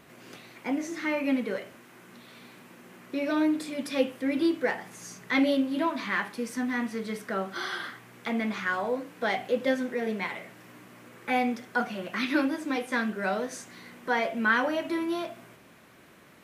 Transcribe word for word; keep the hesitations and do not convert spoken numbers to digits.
And this is how you're going to do it. You're going to take three deep breaths. I mean, you don't have to. Sometimes they just go and then howl, but it doesn't really matter. And, okay, I know this might sound gross, but my way of doing it